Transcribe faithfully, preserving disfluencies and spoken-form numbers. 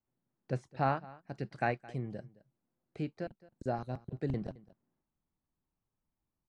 Das Paar hatte drei Kinder: Peter, Sarah und Belinda.